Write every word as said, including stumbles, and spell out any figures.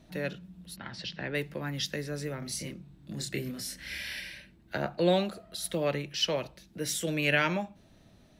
jer zna se šta je vejpovanje, šta izaziva, mislim, uzbiljimo se. Uh, long story short, da sumiramo,